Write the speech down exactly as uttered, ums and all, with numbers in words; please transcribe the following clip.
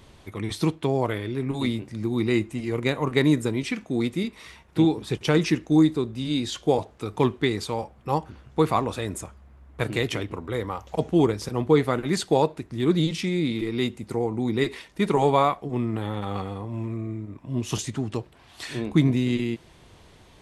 con l'istruttore, lui, lui lei ti orga- organizzano i circuiti, tu se c'hai il circuito di squat col peso, no? Puoi farlo senza, perché c'hai il problema. Oppure se non puoi fare gli squat, glielo dici e lei ti tro- lui lei ti trova un, uh, un, un sostituto. Mm. Quindi